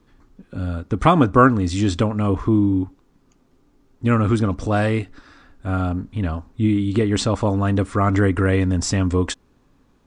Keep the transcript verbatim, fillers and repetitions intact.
uh, the problem with Burnley is you just don't know who, you don't know who's going to play. Um, you know, you, you get yourself all lined up for Andre Gray and then Sam Vokes.